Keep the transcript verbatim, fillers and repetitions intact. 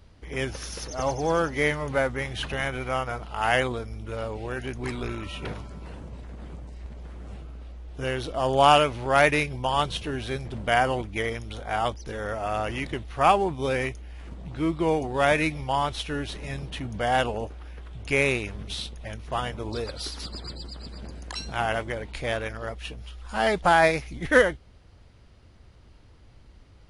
It's a horror game about being stranded on an island. Uh, where did we lose you? There's a lot of writing monsters into battle games out there. Uh, you could probably Google writing monsters into battle games and find a list. Alright, I've got a cat interruption. Hi, Pi. You're a